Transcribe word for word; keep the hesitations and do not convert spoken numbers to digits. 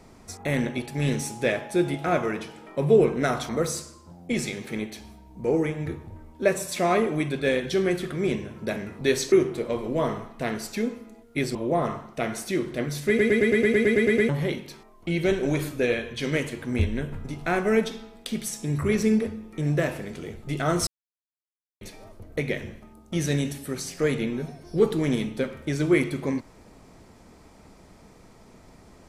And it means that the average of all natural numbers is infinite. Boring. Let's try with the geometric mean then. The square root of one times two is one times two times three, eight. Even with the geometric mean, the average keeps increasing indefinitely. The answer is eight. Again, isn't it frustrating? What we need is a way to compare